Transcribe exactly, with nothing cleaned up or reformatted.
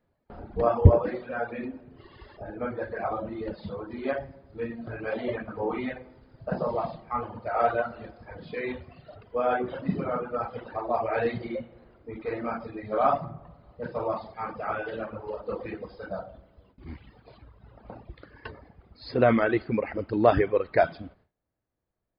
وهو ضيفنا من المملكة العربية السعودية من المدينة النبوية. أسأل الله سبحانه وتعالى أن يفتح الشيخ ويحدثنا بما فتح الله عليه من كلمات الإيراث. نسأل الله سبحانه وتعالى لنا التوفيق والسداد. السلام عليكم ورحمة الله وبركاته.